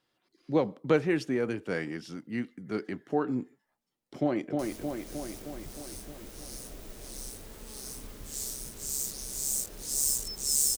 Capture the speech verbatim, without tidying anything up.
Well, but here's the other thing: is that you the important point, point, point, point, point, point, point.